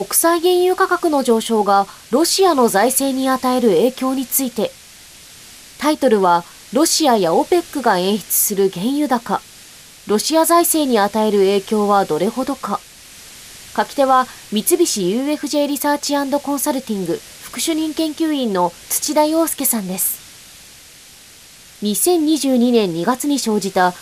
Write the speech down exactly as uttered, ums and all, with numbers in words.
国際原油価格の上昇がロシアの財政に与える影響について。タイトルは、ロシアや オペック が演出する原油高。ロシア財政に与える影響はどれほどか。書き手は、三菱 ユーエフジェー リサーチ&コンサルティング副主任研究員の土田洋介さんです。にせんにじゅうにねんにがつに生じた